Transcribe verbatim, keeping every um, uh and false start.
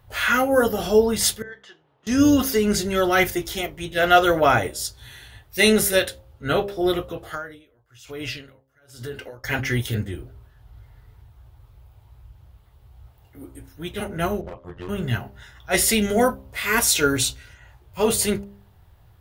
power of the Holy Spirit to do things in your life that can't be done otherwise. Things that no political party or persuasion or president or country can do. We don't know what we're doing now. I see more pastors posting